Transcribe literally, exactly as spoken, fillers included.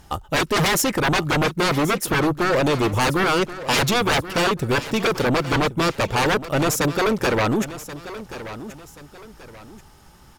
ઐતિહાસિક રમતગમતના વિવિધ સ્વરૂપો અને વિભાગોએ આજે વ્યાખ્યાયિત વ્યક્તિગત રમતગમતમાં તફાવત અને સંકલન કરવાનું સંકલન કરવાનું સંકલન કરવાનું